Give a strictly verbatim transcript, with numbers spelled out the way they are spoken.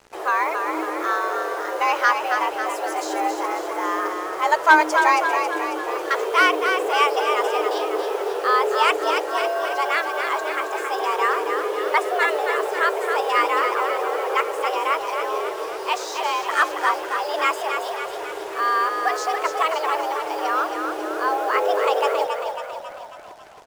car. Um, I'm very happy that this was issued, and uh, I look forward to driving it. أختار سيارة سيارتي. سيارتي أنا من أجنحة السيارة. بسمع من أصحاب السيارة أو ملاك السيارات إيش الأفضل اللي يناسبني. كل شركة بتعمل عروض اليوم، وأكيد حيقدم